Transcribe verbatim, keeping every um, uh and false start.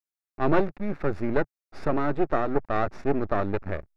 عمل کی فضیلت سماجی تعلقات سے متعلق ہے۔